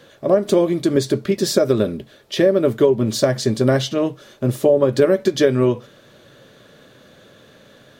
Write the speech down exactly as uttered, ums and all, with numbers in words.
And I'm talking to Mister Peter Sutherland, Chairman of Goldman Sachs International and former Director General